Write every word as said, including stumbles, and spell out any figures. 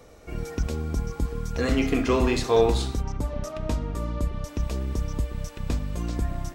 And then you can drill these holes.